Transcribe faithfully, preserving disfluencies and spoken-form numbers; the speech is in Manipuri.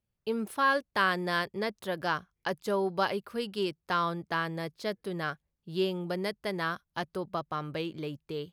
ꯏꯝꯐꯥꯜ ꯇꯥꯟꯅ ꯅꯠꯇ꯭ꯔꯒ ꯑꯆꯧꯕ ꯑꯩꯈꯣꯏꯒꯤ ꯇꯥꯎꯟ ꯇꯥꯟꯅ ꯆꯠꯇꯨꯅ ꯌꯦꯡꯕ ꯅꯠꯇꯅ ꯑꯇꯣꯞꯄ ꯄꯥꯝꯕꯩ ꯂꯩꯇꯦ꯫